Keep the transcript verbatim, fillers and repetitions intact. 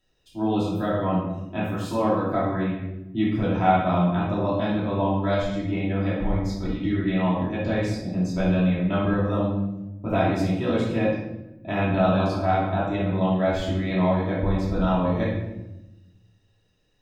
rule isn't for everyone. And for slower recovery, you could have um, at the end of a long rest, you gain no hit points, but you do regain all of your hit dice and can spend any number of them without using a healer's kit. And uh, they also have, at the end of a long rest, you regain all your hit points, but not all your hit